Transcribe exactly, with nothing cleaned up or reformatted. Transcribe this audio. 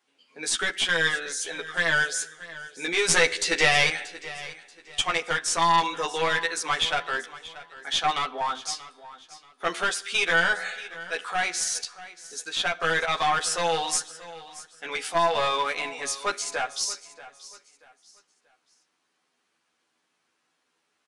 in the scriptures, in the prayers, in the music today. twenty-third Psalm, the Lord is my shepherd, I shall not want. From First Peter, that Christ is the shepherd of our souls, and we follow in his footsteps.